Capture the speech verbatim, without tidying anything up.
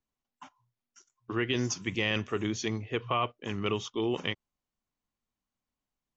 Riggins began producing hip hop in middle school and